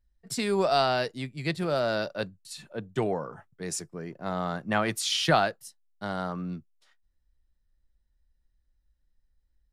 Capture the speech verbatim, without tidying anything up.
to uh you, you get to a, a a door basically. Uh now it's shut. Um